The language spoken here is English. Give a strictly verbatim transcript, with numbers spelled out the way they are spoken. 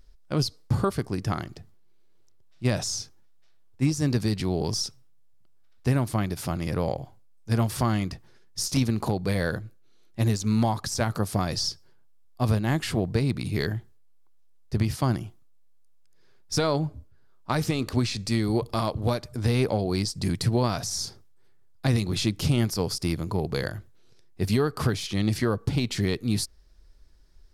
That was perfectly timed. Yes, these individuals, they don't find it funny at all. They don't find Stephen Colbert and his mock sacrifice of an actual baby here to be funny. So I think we should do uh, what they always do to us. I think we should cancel Stephen Colbert. If you're a Christian, if you're a patriot, and you